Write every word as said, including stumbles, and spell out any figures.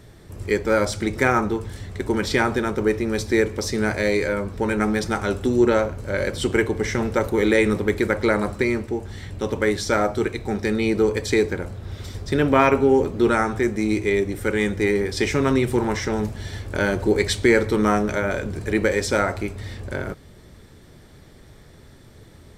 E está explicando que comerciante não também tem investir para assim é pôr na mesma altura, é sua preocupação está com ele não também queda claro no tempo, não também satur e conteúdo, etcétera. Sin embargo, durante di eh, differenti sessioni di informazione eh, con esperti non eh, riba esaki, eh,